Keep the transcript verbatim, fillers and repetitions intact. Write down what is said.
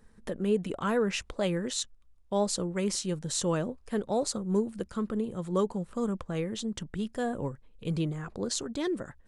that made the Irish Players also racy of the soil can also move the company of local photo players in Topeka or Indianapolis or Denver.